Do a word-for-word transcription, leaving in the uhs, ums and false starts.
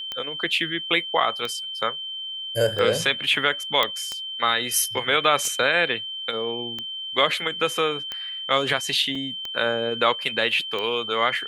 eu nunca tive Play quatro, assim, sabe? Eu Aham. sempre tive Xbox. Mas por meio da série, eu gosto muito dessas. Eu já assisti é, The Walking Dead todo. Eu acho,